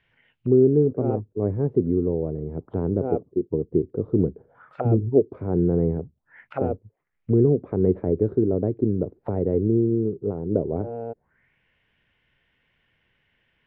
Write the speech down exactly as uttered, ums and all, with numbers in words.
มื้อหนึ่งประมาณครับร้อยห้าสิบยูโรอะไรเงี้ยครับร้านแบบปกติครับปกติก็คือเหมือนมื้อครับหกพันอะไรครับแต่ครับมื้อหกพันในไทยก็คือเราได้กินแบบไฟน์ไดนิ่งร้านแบบว่าอ่า